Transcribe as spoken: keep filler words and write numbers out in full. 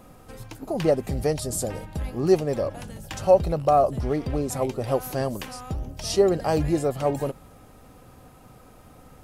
We're going to be at the convention center, living it up, talking about great ways how we can help families, sharing ideas of how we're going to